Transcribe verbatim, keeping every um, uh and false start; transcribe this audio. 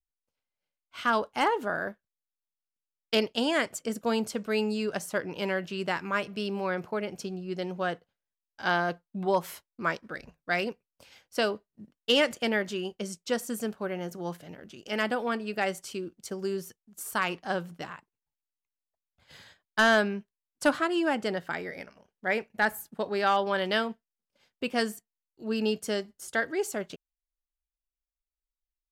However, an ant is going to bring you a certain energy that might be more important to you than what a wolf might bring, right? So ant energy is just as important as wolf energy. And I don't want you guys to, to lose sight of that. Um, so how do you identify your animal, right? That's what we all want to know, because we need to start researching.